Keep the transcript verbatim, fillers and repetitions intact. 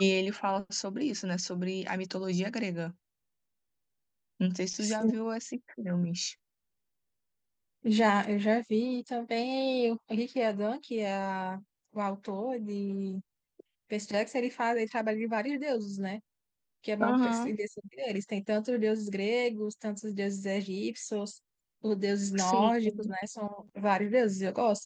E ele fala sobre isso, né? Sobre a mitologia grega. Não sei se tu já Sim, viu esses filmes. já, eu já vi também o Rick Adam, que é a- o autor de Percy Jackson, ele faz, ele trabalha de vários deuses, né? Que é bom Aham, entender sobre eles. Tem tanto os deuses gregos, tanto os deuses egípcios, os deuses sim. nórdicos, né? São vários deuses, eu gosto.